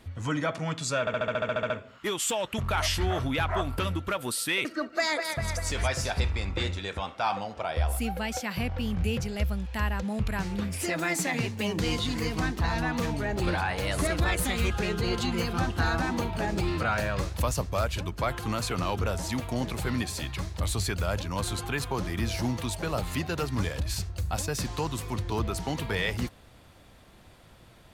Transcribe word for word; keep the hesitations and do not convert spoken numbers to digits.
Eu vou ligar pro um oito zero. Eu solto o cachorro e apontando pra você. Você vai se arrepender de levantar a mão pra ela. Você vai se arrepender de levantar a mão pra mim. Você vai se arrepender de levantar a mão pra mim. Pra ela. Você vai se arrepender de levantar a mão pra mim. Pra ela. Faça parte do Pacto Nacional Brasil contra o Feminicídio. A sociedade e nossos três poderes juntos pela vida das mulheres. Acesse todos por todas ponto br.